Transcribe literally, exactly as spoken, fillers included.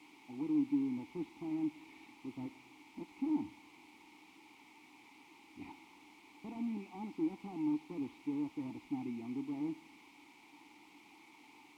What do we do? And the first plan was like, let's kill him. Yeah. But I mean, honestly, that's how most brothers feel if they have a snotty younger brother.